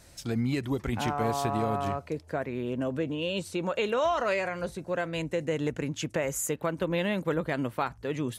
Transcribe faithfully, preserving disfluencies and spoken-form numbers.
Le mie due principesse oh, di oggi. Che carino, benissimo. E loro erano sicuramente delle principesse, quantomeno in quello che hanno fatto, è giusto?